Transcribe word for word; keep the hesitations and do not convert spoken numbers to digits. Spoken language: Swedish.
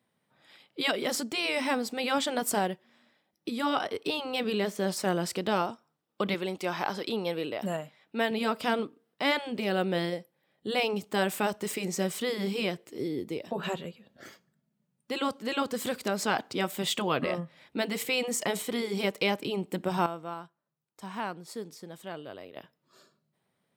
Ja, alltså det är ju hemskt, men jag känner att så här, jag, ingen vill att deras föräldrar ska dö. Och det vill inte jag, alltså ingen vill det. Nej. Men jag kan, en del av mig längtar för att det finns en frihet i det. Åh, oh, herregud. Det låter, det låter fruktansvärt, jag förstår det. Mm. Men det finns en frihet i att inte behöva ta hänsyn till sina föräldrar längre.